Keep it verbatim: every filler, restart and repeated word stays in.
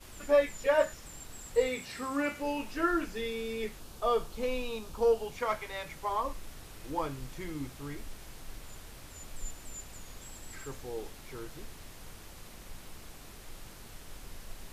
Winnipeg Jets, a triple jersey of Kane, Kovalchuk, and Antropov. One, two, three. Triple jersey.